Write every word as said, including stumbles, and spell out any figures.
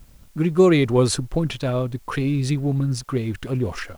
Grigori it was who pointed out the crazy woman's grave to Alyosha.